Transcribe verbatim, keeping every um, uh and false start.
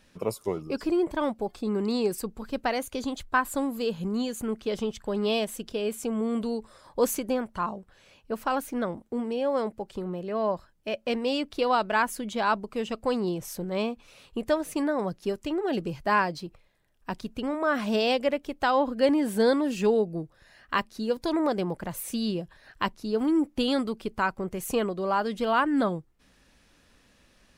outras coisas. Eu queria entrar um pouquinho nisso, porque parece que a gente passa um verniz no que a gente conhece, que é esse mundo ocidental. Eu falo assim, não, o meu é um pouquinho melhor, é, é meio que eu abraço o diabo que eu já conheço, né? Então, assim, não, aqui eu tenho uma liberdade, aqui tem uma regra que está organizando o jogo. Aqui eu estou numa democracia, aqui eu entendo o que está acontecendo, do lado de lá, não.